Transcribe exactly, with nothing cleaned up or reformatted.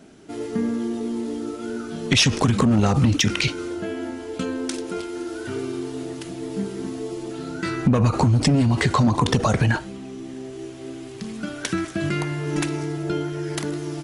এসব করে কোনো লাভ নেই চুটকি। বাবা কোনোদিনই আমাকে ক্ষমা করতে পারবে না।